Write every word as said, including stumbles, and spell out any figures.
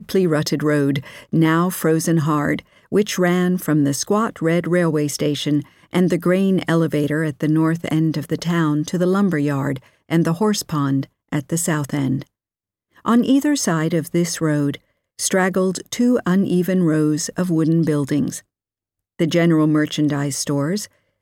deeply rutted road, now frozen hard, which ran from the squat red railway station and the grain elevator at the north end of the town to the lumber yard and the horse pond at the south end. On either side of this road straggled two uneven rows of wooden buildings. The general merchandise stores,